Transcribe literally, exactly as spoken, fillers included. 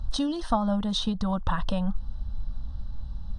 Julie followed as she adored packing.